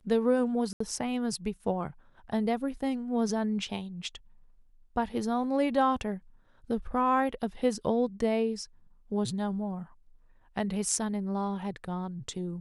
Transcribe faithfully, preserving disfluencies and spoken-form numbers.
The room was the same as before, and everything was unchanged. But his only daughter, the pride of his old days, was no more, and his son-in-law had gone too.